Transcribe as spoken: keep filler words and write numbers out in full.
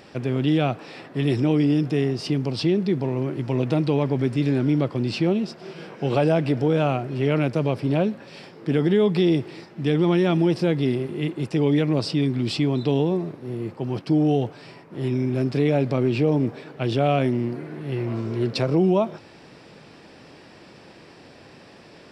La categoría él es no vidente cien por ciento y por, lo, y por lo tanto va a competir en las mismas condiciones. Ojalá que pueda llegar a una etapa final, pero creo que de alguna manera muestra que este gobierno ha sido inclusivo en todo, eh, como estuvo en la entrega del pabellón allá en, en, en Charrúa.